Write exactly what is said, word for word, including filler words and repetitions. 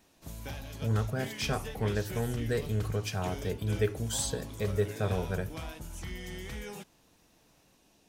Una quercia con le fronde incrociate, il decusse, è detta rovere.